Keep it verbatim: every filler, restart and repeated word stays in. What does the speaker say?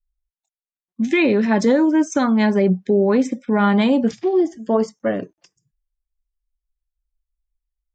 Drew had also sung as a boy soprano before his voice broke.